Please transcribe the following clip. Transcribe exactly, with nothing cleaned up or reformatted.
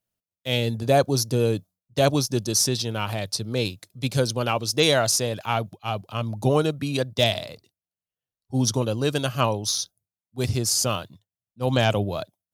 And that was the that was the decision I had to make, because when I was there, I said, I, I I'm going to be a dad who's going to live in the house with his son, no matter what.